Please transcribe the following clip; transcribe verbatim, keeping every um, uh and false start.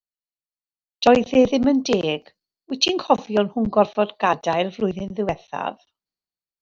Doedd e ddim yn deg, wyt ti'n cofio nhw'n gorfod gadael flwyddyn ddiwethaf?